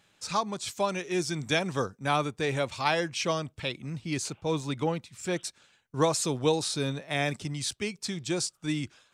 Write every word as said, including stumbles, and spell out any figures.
how much fun it is in Denver now that they have hired Sean Payton. He is supposedly going to fix Russell Wilson. And can you speak to just the